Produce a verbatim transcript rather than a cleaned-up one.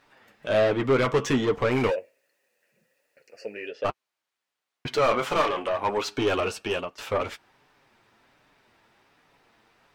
Eh, vi börjar på tio poäng då. Som blir det så. Utöver Frölunda har vår spelare spelat för